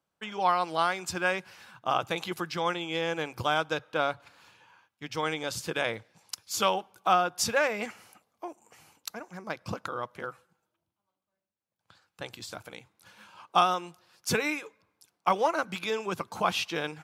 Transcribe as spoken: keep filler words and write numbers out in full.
You are online today. Uh, thank you for joining in, and glad that uh, you're joining us today. So uh, today, oh, I don't have my clicker up here. Thank you, Stephanie. Um, today, I want to begin with a question